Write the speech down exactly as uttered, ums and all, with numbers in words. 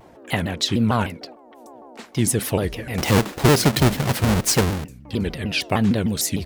Energy Mind. Diese Folge enthält positive Affirmationen, die mit entspannender Musik